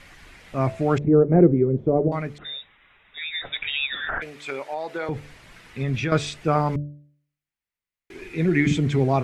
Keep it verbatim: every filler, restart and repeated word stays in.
uh, for us here at Meadowview. And so I wanted to, to Aldo and just um, introduce him to a lot of